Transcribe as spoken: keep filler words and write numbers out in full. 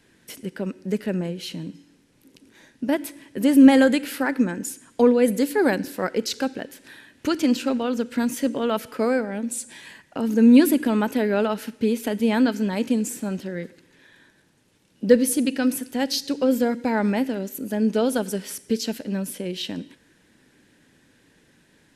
declamation. But these melodic fragments, always different for each couplet, put in trouble the principle of coherence of the musical material of a piece at the end of the nineteenth century. Debussy becomes attached to other parameters than those of the speech of enunciation.